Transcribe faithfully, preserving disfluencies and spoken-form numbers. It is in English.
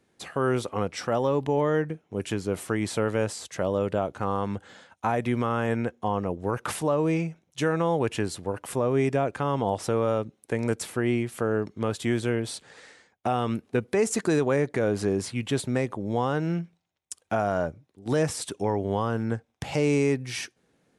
hers on a Trello board, which is a free service, Trello dot com. I do mine on a Workflowy journal, which is Workflowy dot com, also a thing that's free for most users. Um, but basically the way it goes is you just make one uh, list or one page